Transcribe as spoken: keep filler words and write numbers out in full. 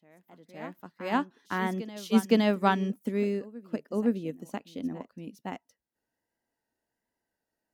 editor, Fakria, and she's going to run through a quick overview of the section and what can we expect.